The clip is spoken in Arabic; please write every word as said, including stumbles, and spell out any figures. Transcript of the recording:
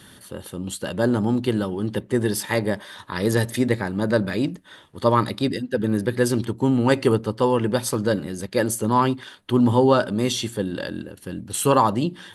ف- في مستقبلنا، ممكن لو انت بتدرس حاجة عايزها تفيدك على المدى البعيد. وطبعا اكيد انت بالنسبة لك لازم تكون مواكب التطور اللي بيحصل ده، لأن الذكاء الاصطناعي طول ما هو ماشي في ال... ال- في ال- بالسرعة دي،